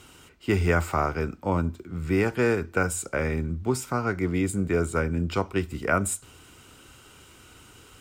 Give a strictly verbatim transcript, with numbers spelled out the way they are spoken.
hierher fahren. Und wäre das ein Busfahrer gewesen, der seinen Job richtig ernst